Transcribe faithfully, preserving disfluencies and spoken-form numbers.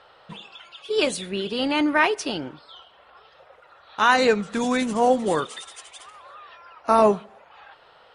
He is reading and writing. I am doing homework. Oh,